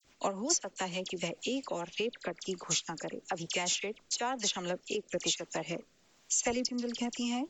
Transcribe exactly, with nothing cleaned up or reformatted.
और हो सकता है कि वह एक और रेप कट की घोषणा करे। अभी कैश रेट चार दशमलव एक प्रतिशत पर है। सेली जिंदल कहती हैं,